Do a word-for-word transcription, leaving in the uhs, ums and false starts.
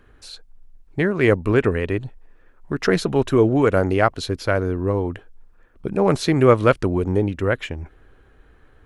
nearly obliterated, were traceable to a wood on the opposite side of the road, but no one seemed to have left the wood in any direction.